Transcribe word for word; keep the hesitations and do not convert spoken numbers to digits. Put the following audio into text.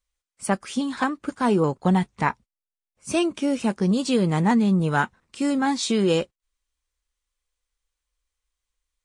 作品頒布会を行った。せんきゅうひゃくにじゅうななねんには旧満州へ